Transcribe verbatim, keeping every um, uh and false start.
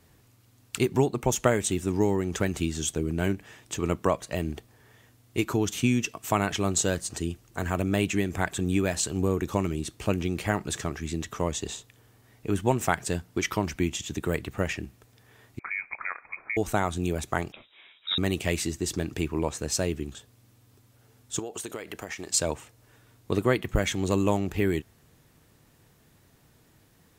It brought the prosperity of the Roaring Twenties, as they were known, to an abrupt end. It caused huge financial uncertainty and had a major impact on U S and world economies, plunging countless countries into crisis. It was one factor which contributed to the Great Depression. four thousand U S banks. In many cases, this meant people lost their savings. So what was the Great Depression itself? Well, the Great Depression was a long period